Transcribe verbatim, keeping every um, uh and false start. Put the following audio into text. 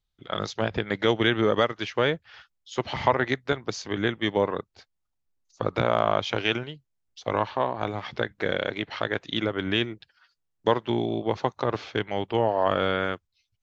انا سمعت ان الجو بالليل بيبقى برد شويه، الصبح حر جدا بس بالليل بيبرد، فده شاغلني بصراحه. هل هحتاج اجيب حاجه تقيله بالليل؟ برضو بفكر في موضوع